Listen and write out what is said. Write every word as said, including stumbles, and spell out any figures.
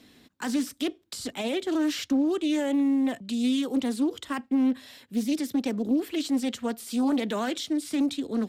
Also es gibt ältere Studien, die untersucht hatten, wie sieht es mit der beruflichen Situation der deutschen Sinti und